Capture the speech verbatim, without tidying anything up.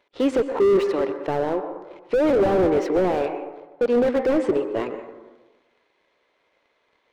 He's a queer sort of fellow, very well in his way, but he never does anything.